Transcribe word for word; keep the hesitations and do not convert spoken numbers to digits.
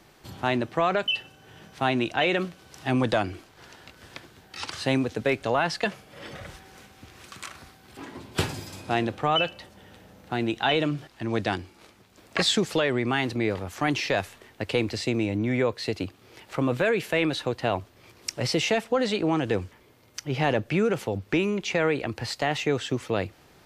Find the product, find the item, and we're done. Same with the Baked Alaska. Find the product, find the item, and we're done. This souffle reminds me of a French chef that came to see me in New York City from a very famous hotel. I said, "Chef, what is it you want to do?" He had a beautiful Bing cherry and pistachio souffle.